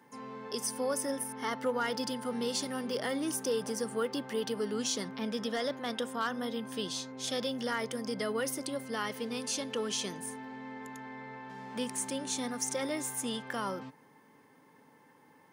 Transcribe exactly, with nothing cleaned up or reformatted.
Its fossils have provided information on the early stages of vertebrate evolution and the development of our marine fish, shedding light on the diversity of life in ancient oceans. The extinction of Steller's sea cow.